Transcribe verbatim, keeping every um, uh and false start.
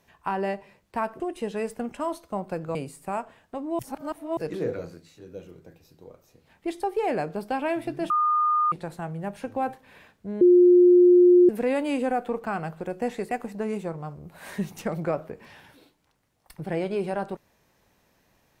Ale tak czucie, że jestem cząstką tego miejsca, no było fantastyczne. Ile razy Ci się zdarzyły takie sytuacje? Wiesz co, wiele. To zdarzają się też czasami. Na przykład w rejonie jeziora Turkana, które też jest, jakoś do jezior mam ciągoty. W rejonie jeziora Turkana